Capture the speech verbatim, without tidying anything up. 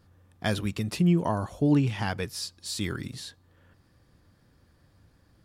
as we continue our Holy Habits series.